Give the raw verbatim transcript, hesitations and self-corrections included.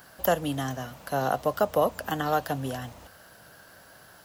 determinada, que a poc a poc anava canviant.